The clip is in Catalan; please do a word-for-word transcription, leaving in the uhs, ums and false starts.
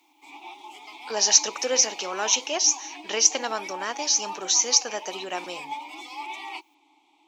Les estructures arqueològiques resten abandonades i en procés de deteriorament.